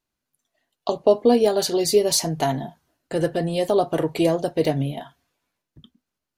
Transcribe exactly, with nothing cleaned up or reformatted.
Al poble hi ha l'església de Santa Anna, que depenia de la parroquial de Peramea.